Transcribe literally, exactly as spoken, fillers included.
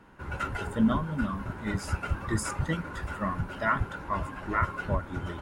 The phenomenon is distinct from that of black body radiation.